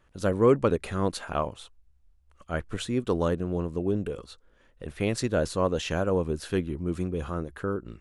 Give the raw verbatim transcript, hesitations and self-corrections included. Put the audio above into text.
As I rode by the Count's house, I perceived a light in one of the windows, and fancied I saw the shadow of his figure moving behind the curtain.